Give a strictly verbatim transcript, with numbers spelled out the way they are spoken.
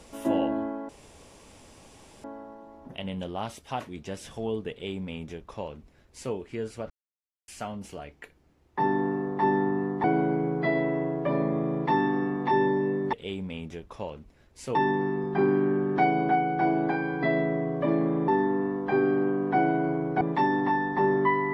four. And in the last part, we just hold the A major chord. So here's what it sounds like. The A major chord. So